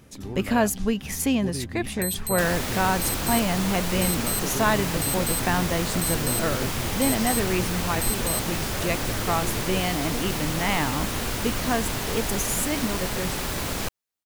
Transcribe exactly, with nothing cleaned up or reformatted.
Because we see in the scriptures where God's plan had been decided before the foundations of the earth. Then another reason why people reject the cross then and even now, because it's a signal that there's